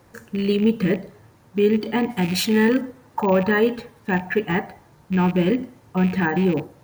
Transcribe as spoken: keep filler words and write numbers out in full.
Limited built an additional cordite factory at Nobel, Ontario.